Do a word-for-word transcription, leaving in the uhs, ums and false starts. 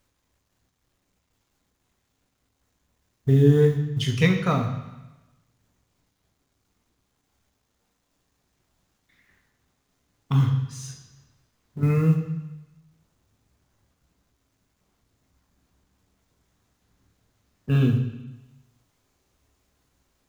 ええ、受験か。あ、すうーん。うん。